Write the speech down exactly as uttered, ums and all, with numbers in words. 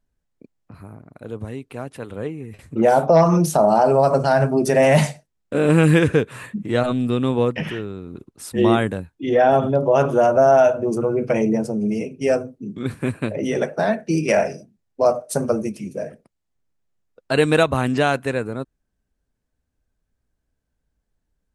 हाँ, अरे भाई क्या चल रहा है ये? या तो हम सवाल बहुत आसान पूछ रहे हैं। या हम दोनों बहुत स्मार्ट है। या हमने बहुत ज्यादा दूसरों की पहेलियां सुन ली है कि अब ये लगता है ठीक है भाई। बहुत सिंपल सी चीज है। अरे मेरा भांजा आते रहता है ना।